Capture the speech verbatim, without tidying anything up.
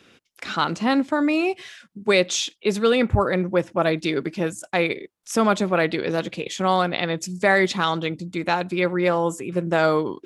content for me, which is really important with what I do, because I, so much of what I do is educational, and, and it's very challenging to do that via Reels, even though